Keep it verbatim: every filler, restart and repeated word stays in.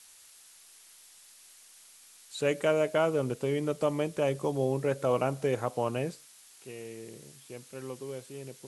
Cerca de acá, de donde estoy viviendo actualmente, hay como un restaurante japonés que siempre lo tuve así en el